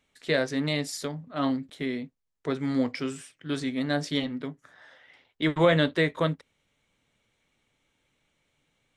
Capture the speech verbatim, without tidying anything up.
que hacen esto, aunque pues muchos lo siguen haciendo. Y bueno, te conté